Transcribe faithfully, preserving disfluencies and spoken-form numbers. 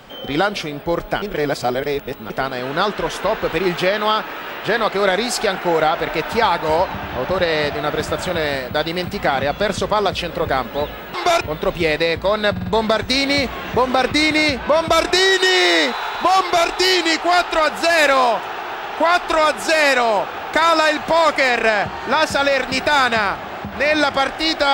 Rilancio importante, la Salernitana è un altro stop per il Genoa. Genoa che ora rischia ancora perché Thiago, autore di una prestazione da dimenticare, ha perso palla a centrocampo. Contropiede con Bombardini, Bombardini, Bombardini, Bombardini, quattro a zero, quattro a zero, cala il poker la Salernitana nella partita.